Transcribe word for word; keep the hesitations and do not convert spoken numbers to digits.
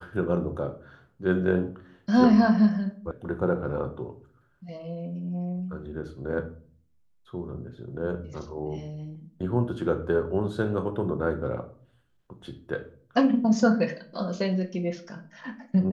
広がるのか、全然知らない。はいはいはいはまあこれからかなとい。へえ、感じですね。そうなんですよね。ですあの、ね。日本と違って温泉がほとんどないから、こっちって。あ、そうですか。温泉好きですか？